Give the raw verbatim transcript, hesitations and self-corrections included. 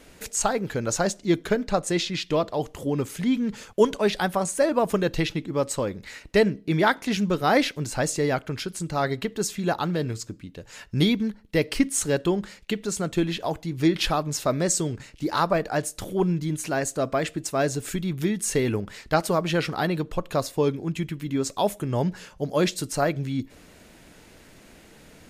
zeigen können. Das heißt, ihr könnt tatsächlich dort auch Drohne fliegen und euch einfach selber von der Technik überzeugen. Denn im jagdlichen Bereich, und das heißt ja Jagd- und Schützentage, gibt es viele Anwendungsgebiete. Neben der Kidsrettung gibt es natürlich auch die Wildschadensvermessung, die Arbeit als Drohnendienstleister, beispielsweise für die Wildzählung. Dazu habe ich ja schon einige Podcast-Folgen und YouTube-Videos aufgenommen, um euch zu zeigen, wie